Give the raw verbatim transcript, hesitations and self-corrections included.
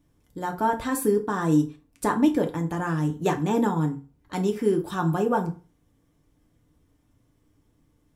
แล้วก็ถ้าซื้อไปจะไม่เกิดอันตรายอย่างแน่นอนอันนี้คือความไว้วาง